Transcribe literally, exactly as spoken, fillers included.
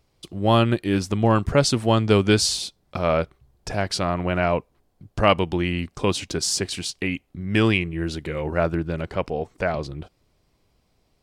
One is the more impressive one, though this uh, taxon went out probably closer to six or eight million years ago rather than a couple thousand.